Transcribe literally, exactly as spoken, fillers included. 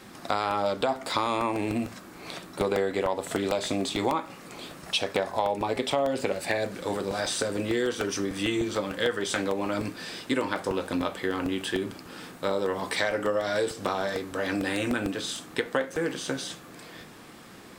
uh, dot com. Go there, get all the free lessons you want. Check out all my guitars that I've had over the last seven years. There's reviews on every single one of them. You don't have to look them up here on YouTube. Uh, they're all categorized by brand name, and just skip right through. It just says